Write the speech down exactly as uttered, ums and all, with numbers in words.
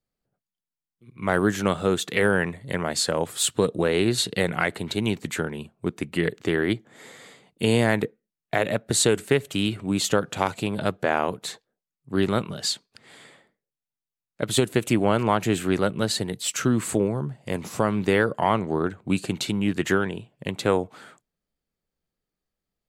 My original host, Aaron, and myself split ways, and I continued the journey with the Garrett theory. And at episode fifty, we start talking about Relentless. Episode fifty-one launches Relentless in its true form, and from there onward, we continue the journey until